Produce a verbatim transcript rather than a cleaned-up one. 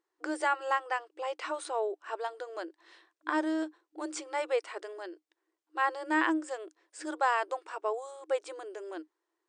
गोजाम लांदां लाइट हाउसआव हाबलांदोंमोन आरो उनथिं नायबाय थादोंमोन, मानोना आंजों सोरबा दंफाबावो बायदि मोनदोंमोन।